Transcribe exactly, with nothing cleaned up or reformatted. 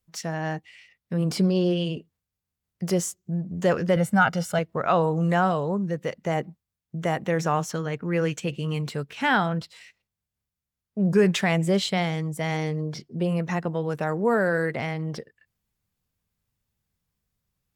uh, I mean, to me, just that that it's not just like we're oh no that that that that there's also like really taking into account good transitions and being impeccable with our word and